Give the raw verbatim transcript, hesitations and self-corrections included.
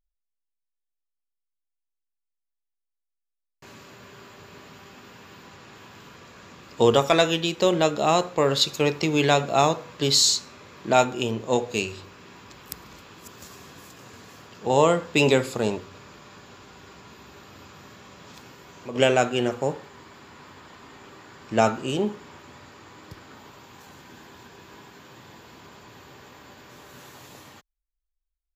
O, nakalagay dito, log out. For security, we log out. Please log in. Okay. Or fingerprint. Magla-login ako. Login.